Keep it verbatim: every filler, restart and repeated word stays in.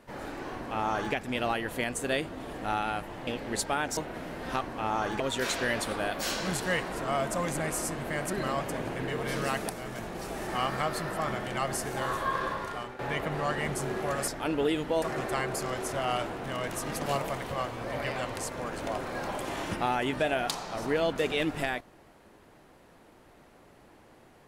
Uh, you got to meet a lot of your fans today. Uh, in response, how, uh, what was your experience with that? It was great. Uh, it's always nice to see the fans come out and, and be able to interact with them and um, have some fun. I mean, obviously they're um, they come to our games and support us. Unbelievable. A couple of times, so it's uh, you know it's, it's a lot of fun to come out and, and give them the support as well. Uh, you've been a, a real big impact.